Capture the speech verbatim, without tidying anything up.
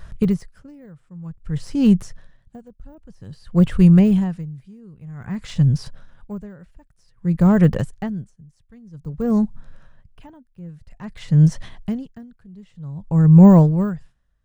It is clear from what proceeds that the purposes which we may have in view in our actions, or their effects regarded as ends and springs of the will, cannot give to actions any unconditional or moral worth.